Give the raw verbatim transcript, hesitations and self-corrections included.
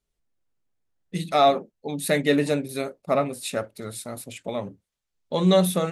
Hiç, aa, oğlum sen geleceksin bize paramız şey yaptırırsan saçmalama. Ondan sonra